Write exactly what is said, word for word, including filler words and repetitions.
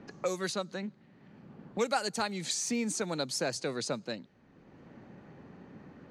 over something? What about the time you've seen someone obsessed over something?